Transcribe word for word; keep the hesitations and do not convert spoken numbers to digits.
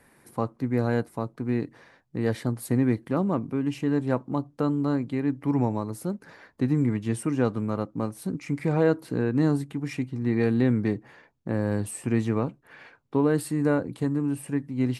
Farklı bir hayat, farklı bir e, yaşantı seni bekliyor ama böyle şeyler yapmaktan da geri durmamalısın. Dediğim gibi cesurca adımlar atmalısın. Çünkü hayat e, ne yazık ki bu şekilde ilerleyen bir e, süreci var. Dolayısıyla kendimizi sürekli